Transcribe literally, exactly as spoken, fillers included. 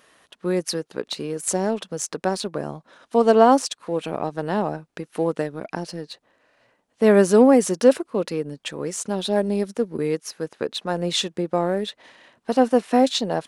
words with which he assailed Mister Butterwell for the last quarter of an hour before they were uttered. There is always a difficulty in the choice, not only of the words with which money should be borrowed, but of the fashion of